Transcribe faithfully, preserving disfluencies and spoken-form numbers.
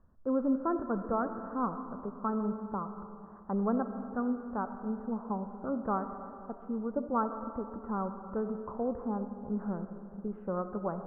It was in front of a dark house that they finally stopped, and went up the stone steps into a hall so dark that she was obliged to take the child's dirty, cold hands in hers to be sure of the way.